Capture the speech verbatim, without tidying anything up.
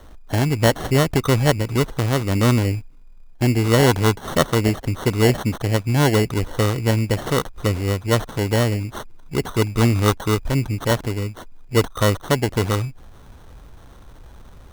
and that she ought to cohabit with her husband only, and desired her to suffer these considerations to have more weight with her than the short pleasure of lustful dalliance, which would bring her to repentance afterwards, would cause trouble to her.